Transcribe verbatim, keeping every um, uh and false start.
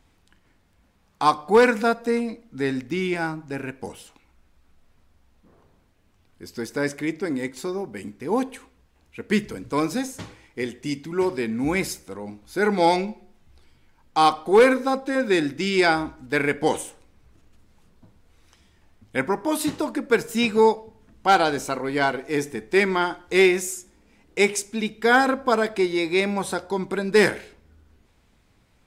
Acuérdate del día de reposo. Esto está escrito en Éxodo veintiocho. Repito, entonces, el título de nuestro sermón, Acuérdate del día de reposo. El propósito que persigo para desarrollar este tema es explicar para que lleguemos a comprender